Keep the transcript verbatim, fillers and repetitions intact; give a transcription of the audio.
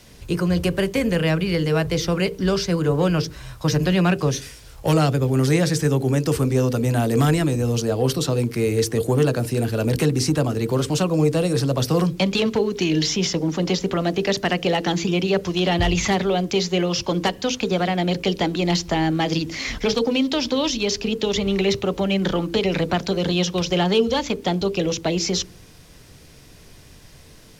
y con el que pretende reabrir el debate sobre los eurobonos. José Antonio Marcos. Hola, Pepa, buenos días. Este documento fue enviado también a Alemania a mediados de agosto. Saben que este jueves la canciller Angela Merkel visita Madrid. Corresponsal comunitaria, Griselda Pastor. En tiempo útil, sí, según fuentes diplomáticas, para que la Cancillería pudiera analizarlo antes de los contactos que llevarán a Merkel también hasta Madrid. Los documentos dos y escritos en inglés proponen romper el reparto de riesgos de la deuda, aceptando que los países